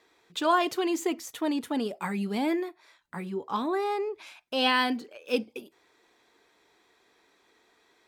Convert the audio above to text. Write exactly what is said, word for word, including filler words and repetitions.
July twenty-sixth, twenty twenty. Are you in? Are you all in? And it...